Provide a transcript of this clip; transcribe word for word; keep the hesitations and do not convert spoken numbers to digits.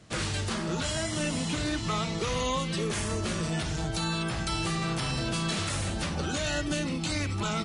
Let them keep on going to the end. Let them keep on